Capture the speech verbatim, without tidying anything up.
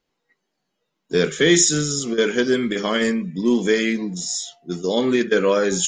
Their faces were hidden behind blue veils, with only their eyes